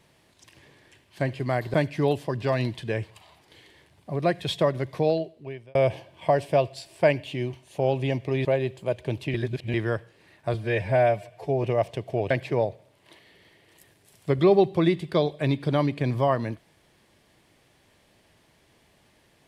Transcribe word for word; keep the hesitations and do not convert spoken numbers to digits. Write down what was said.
Thank you, Magda. Thank you all for joining today. I would like to start the call with a heartfelt thank you for all the employees credit that continue to deliver as they have quarter after quarter. Thank you all. The global political and economic environment